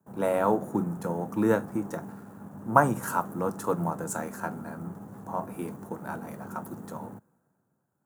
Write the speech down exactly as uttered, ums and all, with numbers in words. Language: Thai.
แล้วคุณโจ๊กเลือกที่จะไม่ขับรถชนมอเตอร์ไซค์คันนั้นเพราะเหตุผลอะไรล่ะครับคุณโจ๊ก